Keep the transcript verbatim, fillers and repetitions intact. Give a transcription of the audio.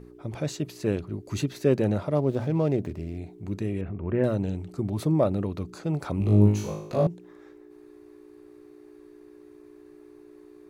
한 팔십 세 그리고 구십 세 되는 할아버지 할머니들이 무대 위에서 노래하는 그 모습만으로도 큰 감동을 주었던